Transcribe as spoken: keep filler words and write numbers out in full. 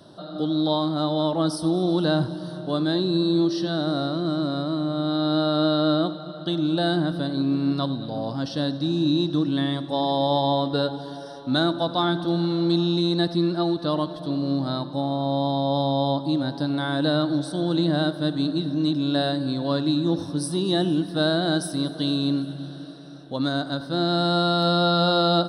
الله ورسوله ومن يشاق الله فإن الله شديد العقاب ما قطعتم من لينة أو تركتموها قائمة على أصولها فبإذن الله وليخزي الفاسقين وما أفاء